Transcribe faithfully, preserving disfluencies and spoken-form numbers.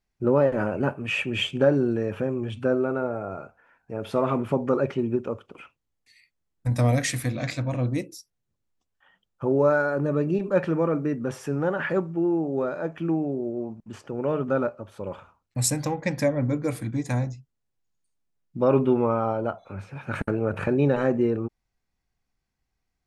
اللي هو يعني لا، مش مش ده اللي فاهم، مش ده اللي انا يعني بصراحة بفضل اكل البيت اكتر. انت مالكش في الاكل بره البيت؟ هو انا بجيب اكل بره البيت، بس ان انا احبه واكله باستمرار ده لا بصراحة. بس انت ممكن تعمل برجر في البيت عادي. برضو ما لا، بس احنا خلينا تخلينا عادي.